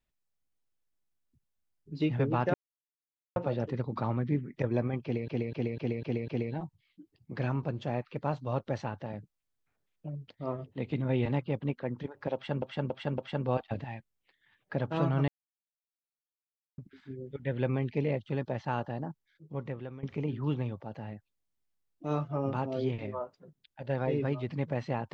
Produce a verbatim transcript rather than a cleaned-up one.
जी यहाँ पे कहिए बात क्या हो बात जाती थी। है, देखो गांव में भी डेवलपमेंट के लिए के लिए के लिए के लिए के लिए के लिए ना ग्राम पंचायत के पास बहुत पैसा आता है। हाँ लेकिन वही है ना कि अपनी कंट्री में करप्शन करप्शन करप्शन करप्शन बहुत ज्यादा है। हाँ करप्शन हाँ। होने जो डेवलपमेंट के लिए एक्चुअली पैसा आता है ना, वो डेवलपमेंट के लिए यूज नहीं हो पाता है। हाँ हाँ बात हाँ, ये ये तो है। बात है। अदरवाइज सही भाई बात जितने है। पैसे आते